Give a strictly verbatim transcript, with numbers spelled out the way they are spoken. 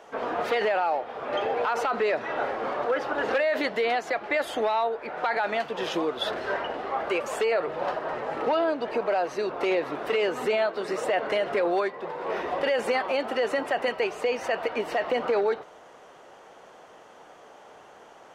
Federal, a saber, previdência pessoal e pagamento de juros. Terceiro, quando que o Brasil teve trezentos e setenta e oito, trezentos, entre trezentos e setenta e seis e setenta e oito